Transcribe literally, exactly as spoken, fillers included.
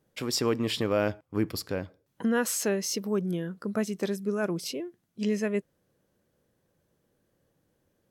сегодняшнего выпуска? У нас сегодня композитор из Беларуси Елизавета